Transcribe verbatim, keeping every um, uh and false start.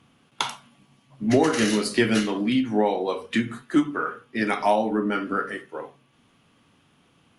Morgan was given the lead role of Duke Cooper in I'll Remember April.